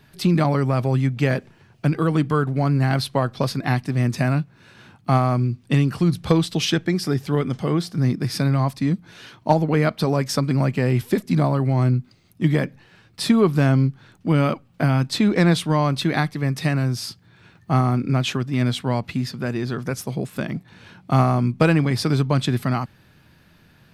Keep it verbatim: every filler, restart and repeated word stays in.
fifteen dollars level, you get an Early Bird one NavSpark plus an active antenna. Um, it includes postal shipping, so they throw it in the post and they, they send it off to you. All the way up to like something like a fifty dollars one, you get two of them, with, uh, two N S R A W and two active antennas. Uh, I'm not sure what the N S R A W piece of that is or if that's the whole thing. Um, but anyway, so there's a bunch of different options.